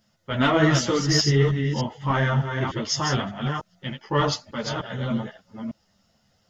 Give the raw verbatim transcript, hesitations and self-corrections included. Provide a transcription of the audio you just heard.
Whenever he saw the sea or fire, he fell silent, impressed by the element.